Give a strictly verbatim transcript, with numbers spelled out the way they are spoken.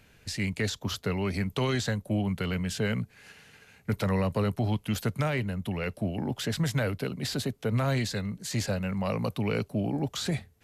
keskusteluihin, toisen kuuntelemiseen. Nythän ollaan paljon puhuttu just, että nainen tulee kuulluksi. Esimerkiksi näytelmissä sitten naisen sisäinen maailma tulee kuulluksi.